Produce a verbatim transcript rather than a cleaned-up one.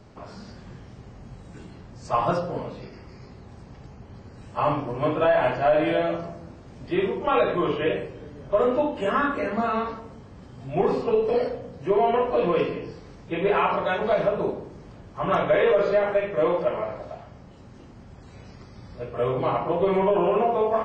સાહસપૂર્ણ છે. આમ ગુણવંતરાય આચાર્ય જે રૂપમાં લખ્યો છે, પરંતુ ક્યાંક એમાં મૂળ સ્ત્રોતો જોવા મળતો જ હોય છે કે ભાઈ આ પ્રકારનું કઈ હતું. હમણાં ગયે વર્ષે આપણે એક પ્રયોગ કરવાના હતા. પ્રયોગમાં આપણો કોઈ મોટો રોલ નહોતો, પણ